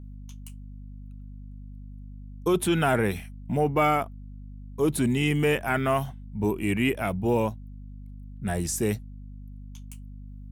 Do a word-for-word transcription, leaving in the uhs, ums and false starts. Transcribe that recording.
Otu narị mụbaa otu n'ime anọ bụ iri abụọ na ise.